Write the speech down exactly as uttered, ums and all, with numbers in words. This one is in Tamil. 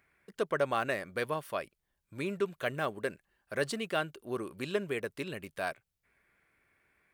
அடுத்த படமான பெவாஃபாய், மீண்டும் கண்ணாவுடன் ரஜினிகாந்த் ஒரு வில்லன் வேடத்தில் நடித்தார்.